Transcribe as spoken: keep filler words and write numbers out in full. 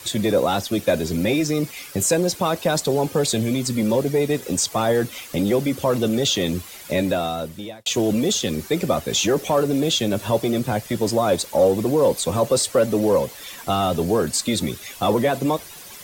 who did it last week. That is amazing. And send this podcast to one person who needs to be motivated, inspired, and you'll be part of the mission and uh, the actual mission. Think about this. You're part of the mission of helping impact people's lives all over the world. So help us spread the world, uh, the word, excuse me. Uh, we're at the month.